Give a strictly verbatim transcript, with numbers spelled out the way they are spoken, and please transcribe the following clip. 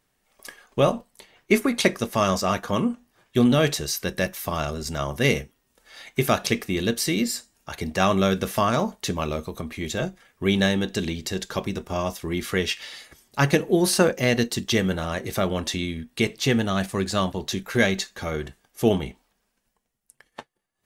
Well, if we click the files icon, you'll notice that that file is now there. If I click the ellipses, I can download the file to my local computer, rename it, delete it, copy the path, refresh. I can also add it to Gemini if I want to get Gemini, for example, to create code for me.